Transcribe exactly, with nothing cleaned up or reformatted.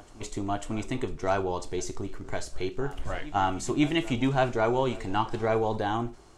too much. When you think of drywall, it's basically compressed paper. Right. Um, so even if you do have drywall, you can knock the drywall down,